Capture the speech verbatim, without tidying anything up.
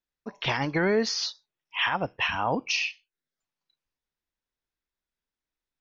What kangaroos have a pouch?